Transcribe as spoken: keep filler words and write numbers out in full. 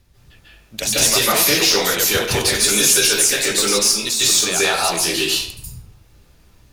Das, das Thema Fälschungen für protektionistische Zwecke zu nutzen, ist schon sehr armselig.